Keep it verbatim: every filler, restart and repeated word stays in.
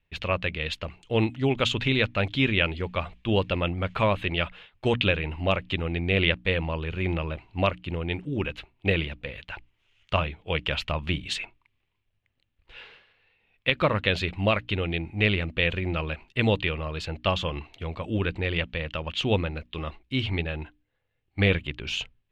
strategeista, on julkaissut hiljattain kirjan, joka tuo tämän McCarthyn ja Kotlerin markkinoinnin neljä P-mallin rinnalle markkinoinnin uudet neljä P:tä, tai oikeastaan viisi. Eka rakensi markkinoinnin neljän P:n rinnalle emotionaalisen tason, jonka uudet neljä P:tä ovat suomennettuna ihminen, merkitys